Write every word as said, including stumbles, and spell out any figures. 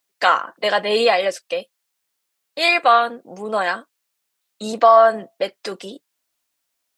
그러니까 내가 내일 알려줄게. 일 번 문어야. 이 번 메뚜기.